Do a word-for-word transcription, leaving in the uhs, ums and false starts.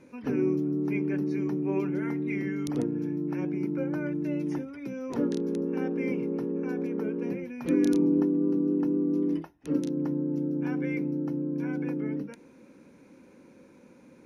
do think I do won't hurt you. Happy birthday to you. Happy, happy birthday to you. Happy, happy birthday.